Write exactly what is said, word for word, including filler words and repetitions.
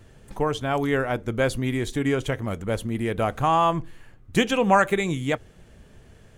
Of course, now we are at the Best Media Studios. Check them out, the best media dot com. Digital marketing, yep.